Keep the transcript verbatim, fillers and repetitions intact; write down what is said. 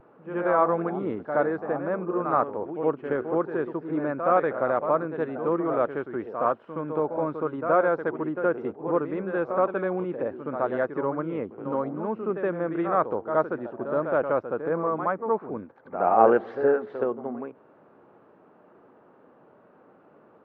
a României, care este membru NATO. Orice forțe suplimentare care apar în teritoriul acestui stat sunt o consolidare a securității. Vorbim de Statele Unite, sunt aliații României. Noi nu suntem membri NATO, ca să discutăm pe această temă mai profund. Da, ale все, все одно ми